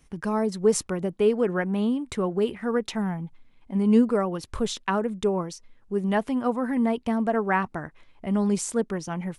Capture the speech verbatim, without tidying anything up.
The guards whispered that they would remain to await her return, and the new girl was pushed out of doors with nothing over her nightgown but a wrapper and only slippers on her